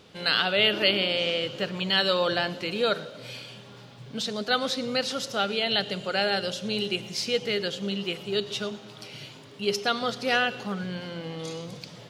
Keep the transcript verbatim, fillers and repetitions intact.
Haber eh, terminado la anterior, nos encontramos inmersos todavía en la temporada dos mil diecisiete dos mil dieciocho y estamos ya con